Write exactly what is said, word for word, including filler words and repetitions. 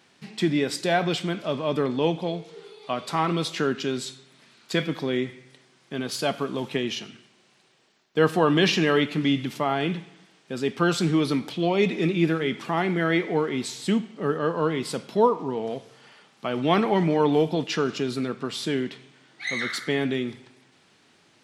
to the establishment of other local autonomous churches, typically in a separate location. Therefore, a missionary can be defined as a person who is employed in either a primary or a, sup- or, or, or a support role by one or more local churches in their pursuit of expanding